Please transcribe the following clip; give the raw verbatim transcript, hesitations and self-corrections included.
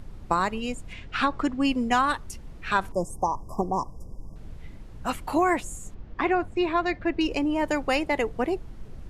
bodies, how could we not have this thought come up? Of course. I don't see how there could be any other way that it wouldn't